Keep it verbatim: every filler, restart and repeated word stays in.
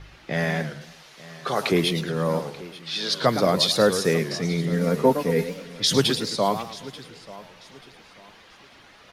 and Caucasian girl. She just comes on, she starts singing, and you're like, okay. She switches the song.